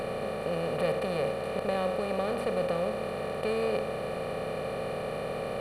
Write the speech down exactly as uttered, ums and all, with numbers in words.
रहती है। मैं आपको ईमान से बताऊं कि